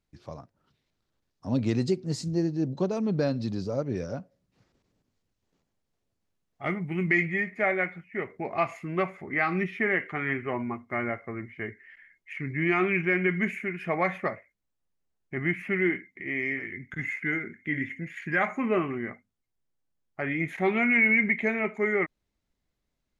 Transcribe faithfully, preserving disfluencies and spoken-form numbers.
falan. Ama gelecek nesilleri de bu kadar mı benciliz abi ya? Abi bunun bencillikle alakası yok. Bu aslında f- yanlış yere kanalize olmakla alakalı bir şey. Şimdi dünyanın üzerinde bir sürü savaş var. Ve bir sürü e, güçlü, gelişmiş silah kullanılıyor. Hani insanların ölümünü bir kenara koyuyorum.